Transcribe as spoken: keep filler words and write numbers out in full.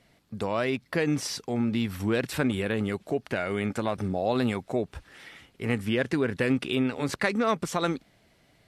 daai kuns om die woord van die Here in jou kop te hou en te laat maal in jou kop en dit weer te oordink. En ons kyk nou aan Psalm